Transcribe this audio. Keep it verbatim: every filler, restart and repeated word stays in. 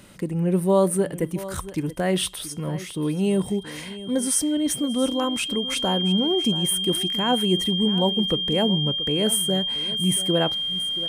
um bocadinho nervosa, até tive que repetir o texto, se não estou em erro, mas o senhor encenador lá mostrou gostar muito e disse que eu ficava e atribuiu-me logo um papel numa peça, disse que eu era